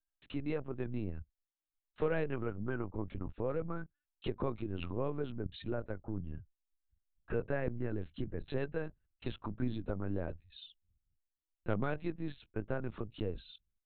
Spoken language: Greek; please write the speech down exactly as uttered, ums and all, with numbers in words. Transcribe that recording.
Σκηνή από ταινία. Φοράει ένα βραγμένο κόκκινο φόρεμα και κόκκινες γόβες με ψηλά τακούνια. Κρατάει μια λευκή πετσέτα και σκουπίζει τα μαλλιά της. Τα μάτια της πετάνε φωτιές.